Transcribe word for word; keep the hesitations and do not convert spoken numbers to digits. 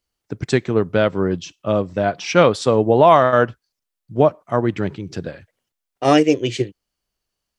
the particular beverage of that show. So Willard, what are we drinking today? I think we should